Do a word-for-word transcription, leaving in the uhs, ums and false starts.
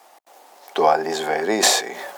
το αλυσβερίσι.